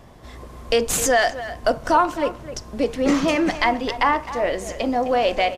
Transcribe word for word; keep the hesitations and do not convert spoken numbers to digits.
It's a, a conflict between him and the actors in a way that